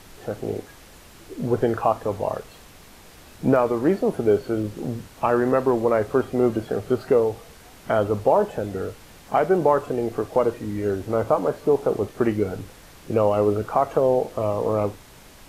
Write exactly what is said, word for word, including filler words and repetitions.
techniques within cocktail bars. Now, the reason for this is I remember when I first moved to San Francisco as a bartender, I've been bartending for quite a few years, and I thought my skill set was pretty good. You know, I was a cocktail, uh, or I